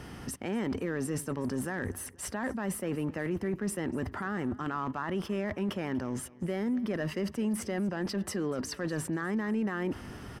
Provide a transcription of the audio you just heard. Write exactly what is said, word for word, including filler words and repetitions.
and irresistible desserts. Start by saving thirty-three percent with Prime on all body care and candles. Then get a fifteen stem bunch of tulips for just nine ninety-nine.